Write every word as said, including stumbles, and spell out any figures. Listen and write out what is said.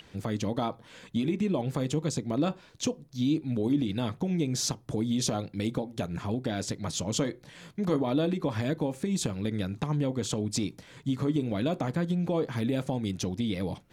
浪費咗噶，而呢啲浪費咗嘅食物咧，足以每年啊供應十倍以上美國人口嘅食物所需。咁佢話咧，呢個係一個非常令人擔憂嘅數字，而佢認為咧，大家應該喺呢一方面做啲嘢。